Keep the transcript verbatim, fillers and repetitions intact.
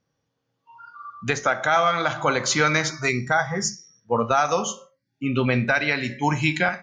Destacaban las colecciones de encajes, bordados, indumentaria litúrgica